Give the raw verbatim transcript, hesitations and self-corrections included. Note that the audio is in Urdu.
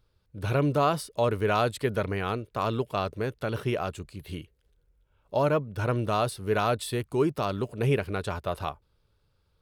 دھرم داس اور ویراج کے درمیان تعلقات میں تلخی آ چکی تھی، اور اب دھرم داس ویراج سے کوئی تعلق نہیں رکھنا چاہتا تھا۔